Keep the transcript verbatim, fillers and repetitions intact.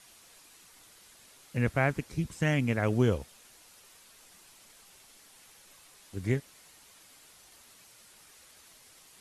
And if I have to keep saying it, I will. Legit.